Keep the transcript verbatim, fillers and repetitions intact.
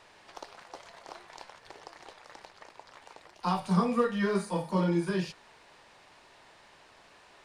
After one hundred years of colonization,